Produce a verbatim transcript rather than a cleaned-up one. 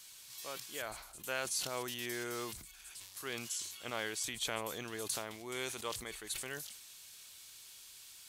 But yeah, that's how you print an I R C channel in real time with a dot matrix printer.